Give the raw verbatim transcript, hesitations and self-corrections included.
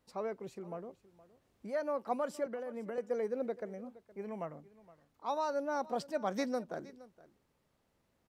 ಸಾವಯವ ಕೃಷಿಲಿ ಮಾಡು, ಏನು ಕಮರ್ಷಿಯಲ್ ಬೆಳೆ ನೀನು ಬೆಳೀತಿಲ್ಲ ಇದನ್ನು ಬೇಕಾದ್ರೆ ನೀನು ಇದನ್ನು ಮಾಡು. ಅವ ಅದನ್ನು ಪ್ರಶ್ನೆ ಬರ್ದಿದ್ದಂತ ಅಲ್ಲಿ